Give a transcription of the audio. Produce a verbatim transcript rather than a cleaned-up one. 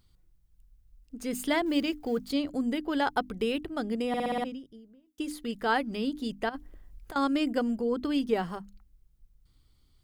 जिसलै मेरे कोचें उं'दे कोला अपडेट मंगने आह्‌ली मेरी ईमेल गी स्वीकार नेईं कीता तां में गमगोत होई गेआ हा।